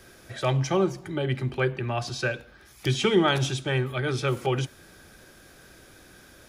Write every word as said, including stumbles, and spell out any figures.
So I'm trying to maybe complete the master set, because Chilling Reigns just been, like as I said before, just